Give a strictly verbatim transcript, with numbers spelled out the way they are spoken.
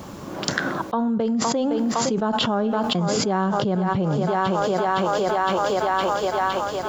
Ong Beng Seng, Siva Choi, and Seah Kian Peng.